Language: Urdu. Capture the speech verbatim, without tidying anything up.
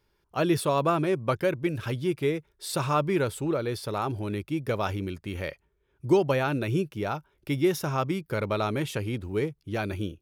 الإصابہ میں بکر بن حیّ کے صحابیِ رسول علیہ السلام ہونے کی گواہی ملتی ہے، گو بیان نہیں کیا کہ یہ صحابی کربلا میں شہید ہوئے یا نہیں۔